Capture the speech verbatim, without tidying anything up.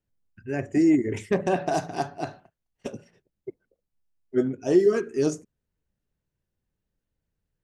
لا كتير. من ايوه يا اسطى.